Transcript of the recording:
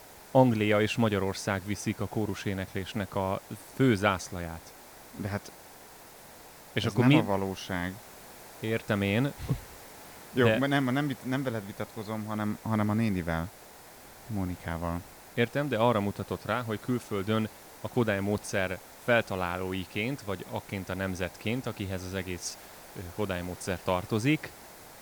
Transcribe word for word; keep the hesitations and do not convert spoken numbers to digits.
Anglia és Magyarország viszik a kóruséneklésnek a fő zászlaját. De hát és ez akkor nem mi... a valóság. Értem én. Jó, de... nem, nem, nem veled vitatkozom, hanem, hanem a nénivel, Mónikával. Értem, de arra mutatott rá, hogy külföldön a Kodály módszer feltalálóiként, vagy akként a nemzetként, akihez az egész Kodály módszer tartozik,